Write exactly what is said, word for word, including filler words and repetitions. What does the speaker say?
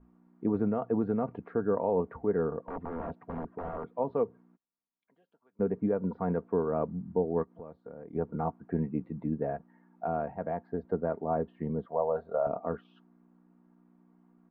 It was enough. It was enough to trigger all of Twitter over the last twenty-four hours. Also, just a quick note: if you haven't signed up for uh, Bulwark Plus, uh, you have an opportunity to do that. Uh, have access to that live stream as well as uh, our